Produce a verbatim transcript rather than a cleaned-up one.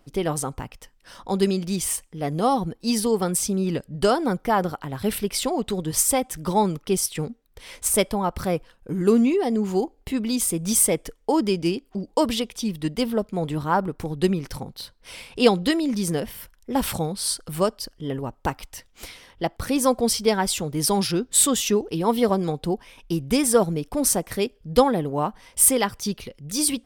leurs impacts. En deux mille dix, la norme I S O vingt-six mille donne un cadre à la réflexion autour de sept grandes questions. Sept ans après, l'ONU, à nouveau, publie ses dix-sept O D D, ou Objectifs de développement durable pour deux mille trente. Et en deux mille dix-neuf, la France vote la loi Pacte. La prise en considération des enjeux sociaux et environnementaux est désormais consacrée dans la loi. C'est l'article dix-huit